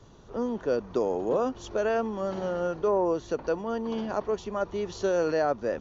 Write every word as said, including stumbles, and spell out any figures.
Încă două, sperăm în două săptămâni aproximativ să le avem.